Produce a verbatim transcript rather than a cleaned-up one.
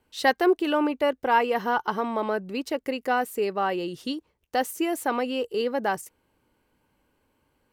शतं किलोमीटर् प्रायः अहं मम द्विचक्रिका सेवायैः तस्य समये एव दास्यामि